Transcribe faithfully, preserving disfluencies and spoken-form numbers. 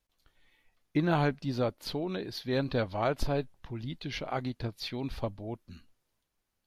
Innerhalb dieser Zone ist während der Wahlzeit politische Agitation verboten.